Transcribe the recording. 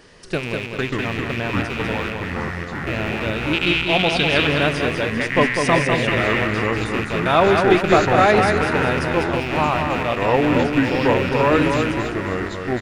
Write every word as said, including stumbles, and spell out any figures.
preaching on the commandments of the Lord. And uh, he, he, almost in every message, I spoke something about it. I always speak about Christ, and I spoke a lot about the Lord.